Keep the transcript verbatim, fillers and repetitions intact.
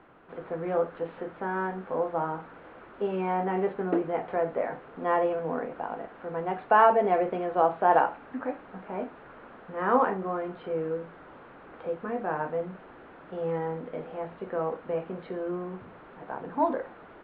It's a reel, it just sits on, pulls off. And I'm just going to leave that thread there, not even worry about it. For my next bobbin, everything is all set up. Okay. Okay. Now I'm going to take my bobbin, and it has to go back into my bobbin holder.